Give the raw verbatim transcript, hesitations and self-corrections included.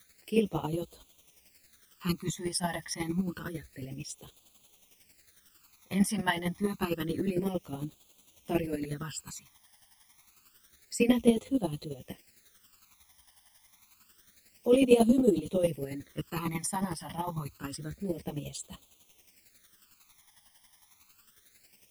Kilpa-ajot. Hän kysyi saadakseen muuta ajattelemista. Ensimmäinen työpäiväni yli malkaan, tarjoilija vastasi. Sinä teet hyvää työtä. Olivia hymyili toivoen, että hänen sanansa rauhoittaisivat nuorta miestä.